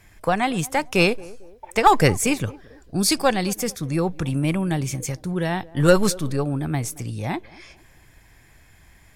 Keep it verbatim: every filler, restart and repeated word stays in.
psicoanalista que, tengo que decirlo, un psicoanalista estudió primero una licenciatura, luego estudió una maestría.